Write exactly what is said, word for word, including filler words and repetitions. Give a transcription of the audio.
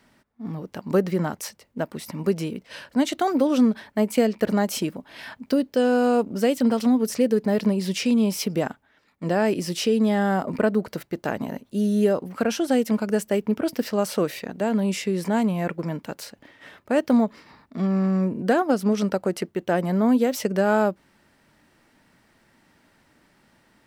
ну, там, бэ двенадцать, допустим, бэ девять, значит, он должен найти альтернативу. То это, за этим должно быть следовать, наверное, изучение себя, да, изучение продуктов питания. И хорошо за этим, когда стоит не просто философия, да, но еще и знания и аргументация. Поэтому, да, возможен такой тип питания, но я всегда